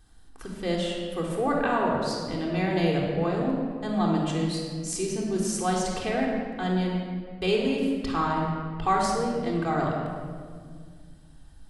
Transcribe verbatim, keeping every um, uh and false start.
to fish for four hours in a marinade of oil and lemon juice, seasoned with sliced carrot, onion, bay leaf, thyme, parsley, and garlic.